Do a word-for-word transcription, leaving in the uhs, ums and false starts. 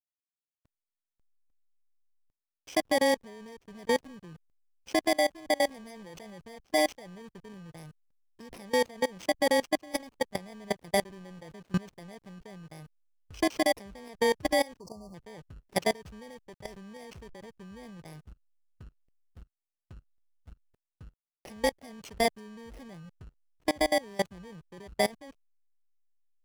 강력한 주가 눈을 하면 판단을 위해서는 노릇한